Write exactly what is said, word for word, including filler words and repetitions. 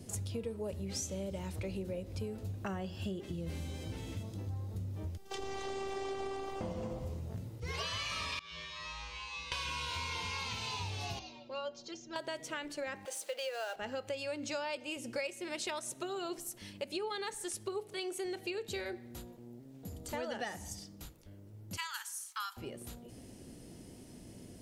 Prosecutor, what you said after he raped you? I hate you. Well, it's just about that time to wrap this video up. I hope that you enjoyed these Grace and Michelle spoofs. If you want us to spoof things in the future, tell us. We're the best. Tell us. Obviously.